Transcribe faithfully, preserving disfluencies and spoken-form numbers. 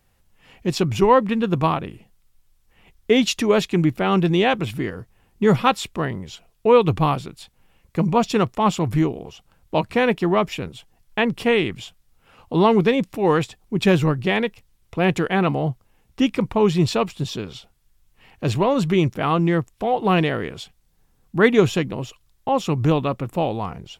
It's absorbed into the body. H two S can be found in the atmosphere, near hot springs, oil deposits, combustion of fossil fuels, volcanic eruptions, and caves, along with any forest which has organic, plant or animal, decomposing substances, as well as being found near fault line areas. Radio signals also build up at fault lines.